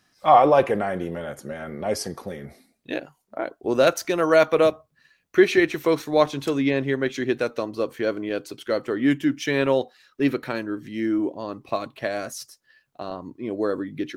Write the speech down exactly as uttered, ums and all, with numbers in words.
Oh, I like a ninety minutes, man. Nice and clean. Yeah. All right. Well, that's going to wrap it up. Appreciate you folks for watching till the end here. Make sure you hit that thumbs up if you haven't yet. Subscribe to our YouTube channel. Leave a kind review on podcast, um, you know, wherever you get your